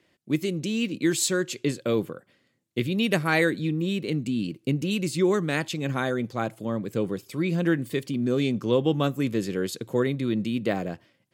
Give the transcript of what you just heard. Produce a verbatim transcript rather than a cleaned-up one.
With Indeed, your search is over. If you need to hire, you need Indeed. Indeed is your matching and hiring platform with over three hundred fifty million global monthly visitors, according to Indeed data,